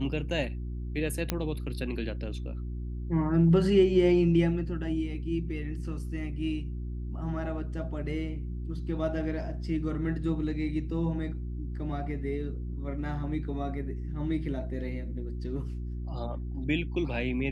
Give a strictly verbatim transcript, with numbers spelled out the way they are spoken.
काम करता है, फिर ऐसे थोड़ा बहुत खर्चा निकल जाता है उसका। हाँ बस यही है, इंडिया में थोड़ा ये है कि पेरेंट्स सोचते हैं कि हमारा बच्चा पढ़े, उसके बाद अगर अच्छी गवर्नमेंट जॉब लगेगी तो हमें कमा के दे, वरना हम ही कमा के दे, हम ही खिलाते रहे अपने बच्चों को। हाँ बिल्कुल भाई, मेरे